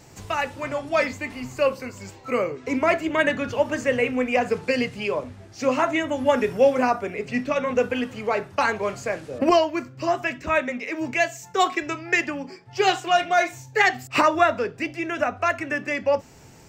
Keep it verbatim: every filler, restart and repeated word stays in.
Back when a wife sticky substance is thrown. A mighty miner goes opposite lane when he has ability on. So have you ever wondered what would happen if you turn on the ability right bang on center? Well, with perfect timing, it will get stuck in the middle, just like my steps. However, did you know that back in the day, Bob